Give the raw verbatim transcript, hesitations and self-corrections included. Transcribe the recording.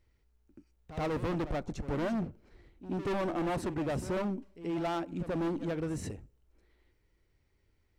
está levando para Cutiporã, então a nossa obrigação é ir lá e também e agradecer.